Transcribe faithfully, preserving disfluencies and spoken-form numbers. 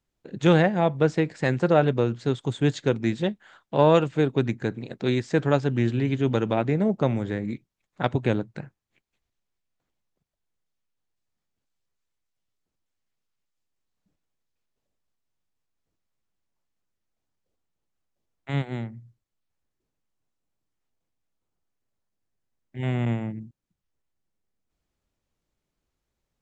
जो है आप बस एक सेंसर वाले बल्ब से उसको स्विच कर दीजिए, और फिर कोई दिक्कत नहीं है। तो इससे थोड़ा सा बिजली की जो बर्बादी है ना वो कम हो जाएगी। आपको क्या लगता है? हम्म हम्म हम्म